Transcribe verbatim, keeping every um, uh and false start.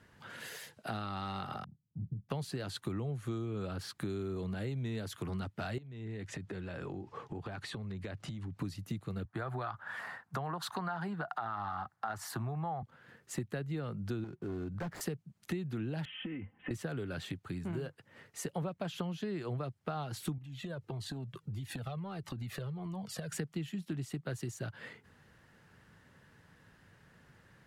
à penser à ce que l'on veut, à ce qu'on a aimé, à ce que l'on n'a pas aimé, et cetera, aux, aux réactions négatives ou positives qu'on a pu avoir. Donc, lorsqu'on arrive à, à ce moment, c'est-à-dire de, euh, d'accepter, de lâcher, c'est ça le lâcher prise. Mmh. De, c'est, on va pas changer, on va pas s'obliger à penser différemment, à être différemment. Non, c'est accepter juste de laisser passer ça.